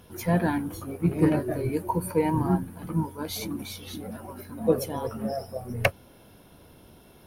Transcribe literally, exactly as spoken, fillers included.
cyarangiye bigaragaye ko Fireman ari mu bashimishije abafana cyane